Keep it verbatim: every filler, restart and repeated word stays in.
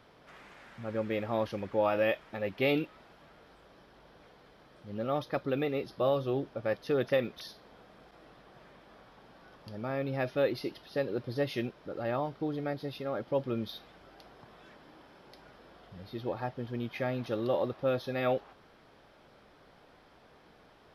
Maybe I'm being harsh on Maguire there. And again, in the last couple of minutes, Basel have had two attempts. They may only have thirty-six percent of the possession, but they are causing Manchester United problems. And this is what happens when you change a lot of the personnel.